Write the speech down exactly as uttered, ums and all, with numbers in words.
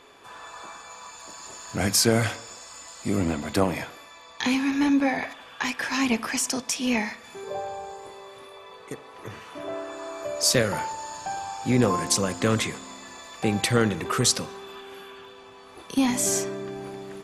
Right, Sarah? You remember, don't you? I remember I cried a crystal tear. It... Sarah, you know what it's like, don't you? Being turned into crystal. Yes.